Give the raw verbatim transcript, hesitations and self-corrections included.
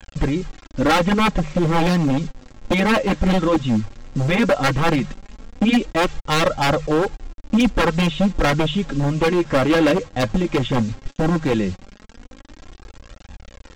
श्री राजनाथ सिंह यांनी तेरा एप्रिल रोजी वेब आधारित E F R R O E परदेशी प्रादेशिक नोंदणी कार्यालय ऍप्लिकेशन सुरू केले।